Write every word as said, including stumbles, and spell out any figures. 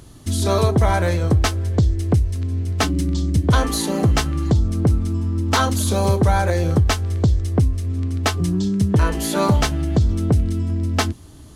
So proud of you. I'm so, I'm so proud of you. I'm so